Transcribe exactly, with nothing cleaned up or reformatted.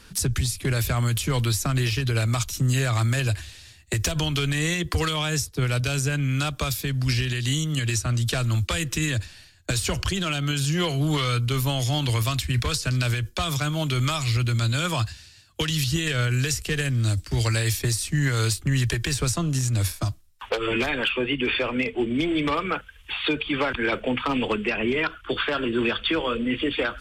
C'est puisque la fermeture de Saint-Léger de la Martinière à Melle est abandonnée. Pour le reste, la Dasen n'a pas fait bouger les lignes. Les syndicats n'ont pas été surpris dans la mesure où, devant rendre vingt-huit postes, elles n'avaient pas vraiment de marge de manœuvre. Olivier Lesquelen pour la F S U S N U I P P soixante-dix-neuf. Euh, là, elle a choisi de fermer au minimum, ce qui va la contraindre derrière pour faire les ouvertures nécessaires.